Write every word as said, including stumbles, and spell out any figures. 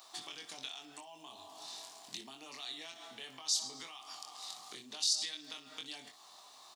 kepada keadaan normal di mana rakyat bebas bergerak, perindustrian dan perniagaan